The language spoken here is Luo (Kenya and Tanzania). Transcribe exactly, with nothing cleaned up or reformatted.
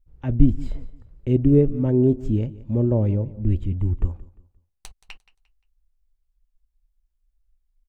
abich e dwe mang'ichie moloyo dweche duto.